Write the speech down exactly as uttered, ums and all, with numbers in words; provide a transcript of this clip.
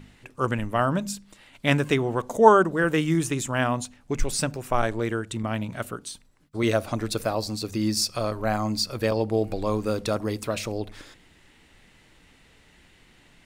urban environments, and that they will record where they use these rounds, which will simplify later demining efforts. We have hundreds of thousands of these uh, rounds available below the D U D rate threshold.